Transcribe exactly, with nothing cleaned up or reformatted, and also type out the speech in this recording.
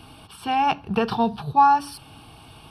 c'est d'être en proie